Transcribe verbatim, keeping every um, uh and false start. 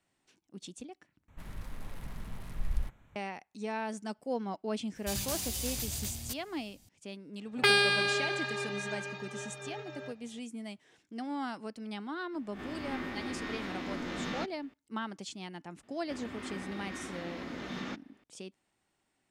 учителек. Я знакома очень хорошо со всей этой системой, хотя я не люблю как-то обобщать это все, называть какой-то системой такой безжизненной, но вот у меня мама, бабуля, они все время работают в школе, мама, точнее, она там в колледже вообще занимается всей